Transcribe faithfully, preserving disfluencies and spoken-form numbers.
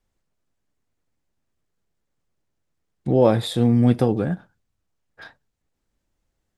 Buah, eso es muy top, ¿eh?